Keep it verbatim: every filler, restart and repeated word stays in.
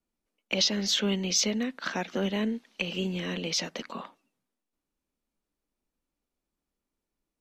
Esan zuen izenak jardueran egin ahal izateko.